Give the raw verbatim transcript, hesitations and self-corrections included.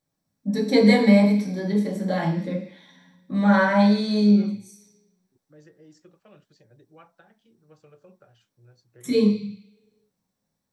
do que demérito da defesa da Inter. Não, Mas, mas é é isso que eu tô falando. Tipo assim, a de- o ataque do Barcelona é fantástico, né? Você pega sim.